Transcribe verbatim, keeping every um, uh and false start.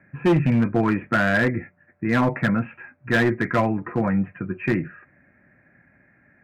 Seizing the boy's bag, the alchemist gave the gold coins to the chief.